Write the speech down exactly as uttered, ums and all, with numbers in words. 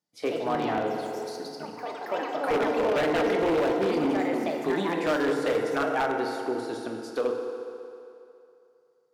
take money out of the system. Right now, people like me who believe in charters say it's not out of the school system, it's still